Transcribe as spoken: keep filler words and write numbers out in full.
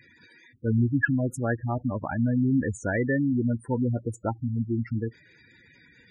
Dann muss ich schon mal zwei Karten auf einmal nehmen, es sei denn, jemand vor mir hat das Dach und den schon weg.